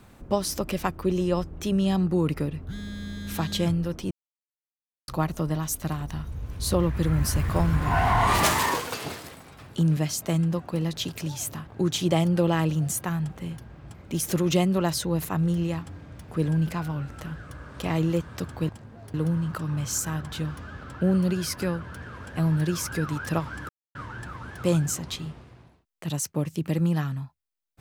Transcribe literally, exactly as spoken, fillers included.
posto che fa quelli ottimi hamburger, facendoti sguardo della strada solo per un secondo, investendo quella ciclista, uccidendola all'istante, distruggendo la sua famiglia quell'unica volta che hai letto quell'unico messaggio. Un rischio è un rischio di troppo. Pensaci. Trasporti per Milano.